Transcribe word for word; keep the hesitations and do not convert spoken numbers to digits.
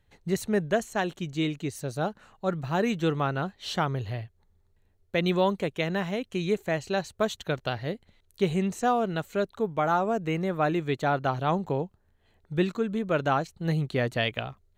जिसमें दस साल की जेल की सज़ा और भारी जुर्माना शामिल है। पेनी वोंग का कहना है कि ये फैसला स्पष्ट करता है कि हिंसा और नफरत को बढ़ावा देने वाली विचारधाराओं को बिल्कुल भी बर्दाश्त नहीं किया जाएगा।